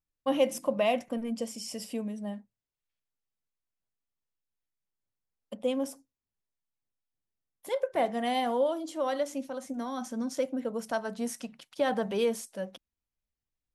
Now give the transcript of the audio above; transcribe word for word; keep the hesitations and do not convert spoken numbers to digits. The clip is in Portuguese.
uma redescoberta quando a gente assiste esses filmes, né? Tem umas. Sempre pega, né? Ou a gente olha assim e fala assim, nossa, não sei como é que eu gostava disso, que, que piada besta.